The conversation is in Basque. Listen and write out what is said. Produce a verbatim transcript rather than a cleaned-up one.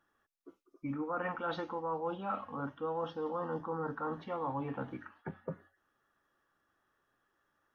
Hirugarren klaseko bagoia gertuago zegoen ohiko merkantzia bagoietatik.